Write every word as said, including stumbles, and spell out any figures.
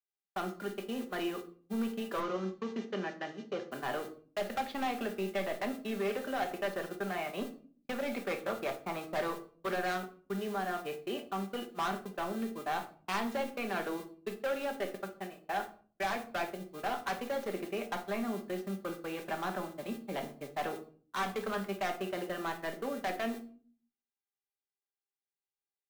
సంస్కృతికి మరియు భూమికి గౌరవం చూపిస్తున్నట్లని పేర్కొన్నారు. ప్రతిపక్ష నాయకులు పీటర్ డటన్ ఈ వేడుకలు అతిగా జరుగుతున్నాయని చివరెడ్డిపేటలో వ్యాఖ్యానించారు. పురరాం పుణ్యమారా వ్యక్తి అంకుల్ మార్క్ బ్రౌన్ ను కూడా ఆంజైడ్ పై నాడు విక్టోరియా ప్రతిపక్ష నేత బ్రాడ్ బాటన్ కూడా అతిగా జరిగితే అసలైన ఉద్దేశం కోల్పోయే ప్రమాదం ఉందని హెచ్చరిక చేశారు. ఆర్థిక మంత్రి కార్తీ కలిగర్ మాట్లాడుతూ డటన్